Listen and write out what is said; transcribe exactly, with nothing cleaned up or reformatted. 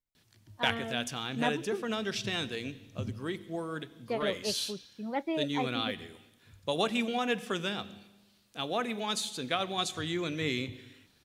back at that time, had a different understanding of the Greek word grace than you and I do. But what he wanted for them, and what he wants, and God wants for you and me,